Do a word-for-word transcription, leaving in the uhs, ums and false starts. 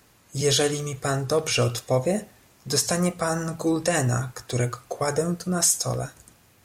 "Jeżeli mi pan dobrze odpowie, dostanie pan guldena, którego kładę tu na stole."